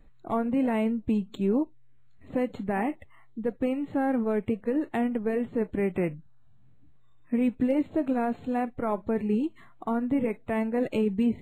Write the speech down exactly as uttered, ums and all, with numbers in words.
on the line P Q such that the pins are vertical and well separated. Replace the glass slab properly on the rectangle A B C